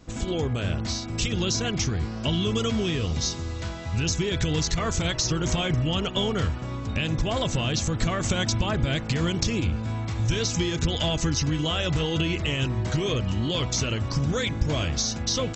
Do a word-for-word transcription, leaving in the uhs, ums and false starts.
floor mats, keyless entry, aluminum wheels. This vehicle is Carfax certified one owner and qualifies for Carfax buyback guarantee. This vehicle offers reliability and good looks at a great price. So